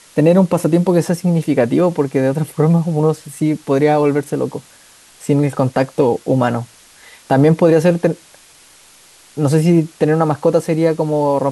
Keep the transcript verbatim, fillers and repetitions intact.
tener un pasatiempo que sea significativo, porque de otra forma uno sí sí podría volverse loco sin el contacto humano. También podría ser, ten- no sé si tener una mascota sería como